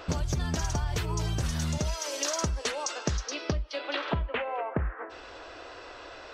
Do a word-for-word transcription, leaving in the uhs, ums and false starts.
Точно говорю, ой, Лёха, Лёха, не потерплю подвох.